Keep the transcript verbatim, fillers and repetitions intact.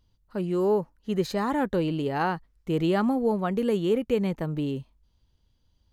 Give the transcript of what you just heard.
ஐயோ, இது share auto இல்லையா? தெரியாம உன் வண்டில ஏறிட்டேனே தம்பி.